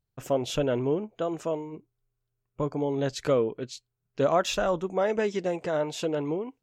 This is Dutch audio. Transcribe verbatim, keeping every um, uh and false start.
van Sun and Moon dan van Pokémon Let's Go. Het, de artstyle doet mij een beetje denken aan Sun and Moon.